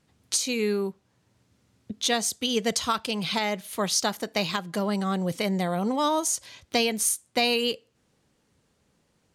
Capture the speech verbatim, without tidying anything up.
to just be the talking head for stuff that they have going on within their own walls. They they